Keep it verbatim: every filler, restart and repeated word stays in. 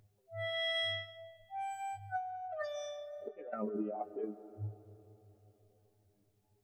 Play around with the octave.